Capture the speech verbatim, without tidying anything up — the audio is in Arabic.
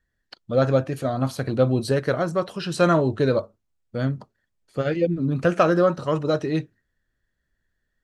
بدات بقى تقفل على نفسك الباب وتذاكر، عايز بقى تخش ثانوي وكده بقى، فاهم؟ فهي من ثالثه اعدادي بقى انت خلاص بدات ايه،